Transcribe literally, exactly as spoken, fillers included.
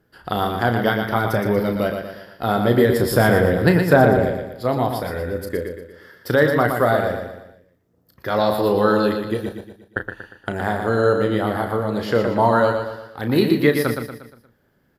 Um, haven't gotten in contact with him, but uh, maybe it's a Saturday. I think it's Saturday, so I'm off Saturday. That's good. Today's my Friday. Got off a little early, getting and I have her. Maybe I'll have her on the show tomorrow. I need to get some